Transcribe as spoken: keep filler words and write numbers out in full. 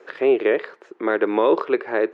geen recht, maar de mogelijkheid